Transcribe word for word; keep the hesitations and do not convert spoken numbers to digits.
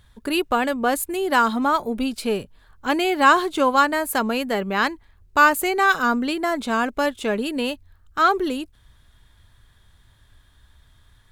છોકરી પણ બસની રાહમાં ઊભી છે, અને રાહ જોવાના સમય દરમિયાન, પાસેના આંબલીના ઝાડ પર ચઢીને, આંબલી